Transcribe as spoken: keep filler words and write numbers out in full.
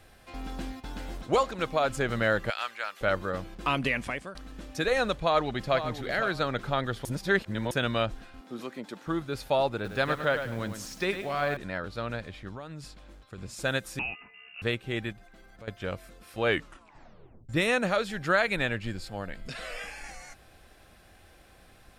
Welcome to Pod Save America. I'm John Favreau. I'm Dan Pfeiffer. Today on the pod, we'll be talking to Arizona Congresswoman Sinema, who's looking to prove this fall that a Democrat can win statewide in Arizona as she runs for the Senate seat vacated by Jeff Flake. Dan, how's your dragon energy this morning?